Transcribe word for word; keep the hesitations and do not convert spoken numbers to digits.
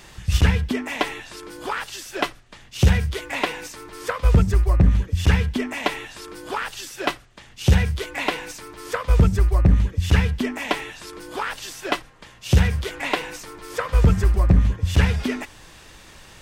Shake your ass, watch yourself. Shake your ass, show me what you're working with. Shake your ass, watch yourself. Shake your ass, show me what you're working with. Shake your ass, watch yourself. Shake your ass, show me what you're working with. Shake your ass.